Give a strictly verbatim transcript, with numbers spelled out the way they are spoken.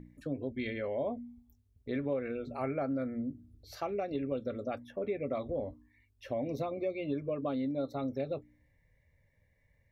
중소비예요. 일벌 알 낳는 산란 일벌들을 다 처리를 하고 정상적인 일벌만 있는 상태에서